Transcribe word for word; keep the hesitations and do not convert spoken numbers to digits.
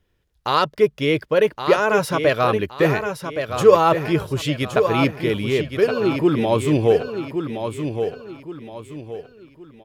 آپ کے کیک پر ایک پیارا سا پیغام لکھتے ہیں جو آپ کی خوشی کی تقریب کے لیے بالکل موزوں ہو۔